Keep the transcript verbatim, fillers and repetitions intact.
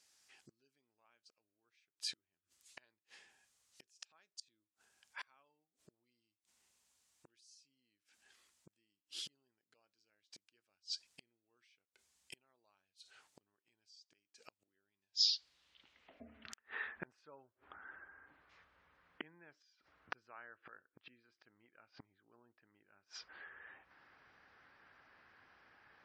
living lives of worship to Him. And it's tied to how we receive the healing that God desires to give us in worship in our lives when we're in a state of weariness. And so, in this desire for Jesus to meet us, and He's willing to meet us,